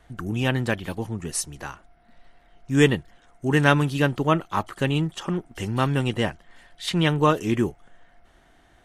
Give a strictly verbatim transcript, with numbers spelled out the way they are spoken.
논의하는 자리라고 강조했습니다. 유엔은 올해 남은 기간 동안 아프간인 천백만 명에 대한 식량과 의료,